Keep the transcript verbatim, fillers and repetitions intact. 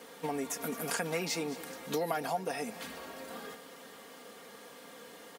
helemaal niet. Een, een genezing door mijn handen heen.